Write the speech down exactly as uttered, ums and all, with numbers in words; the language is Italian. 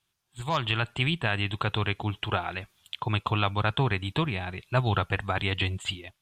Svolge l'attività di educatore culturale; come collaboratore editoriale lavora per varie agenzie.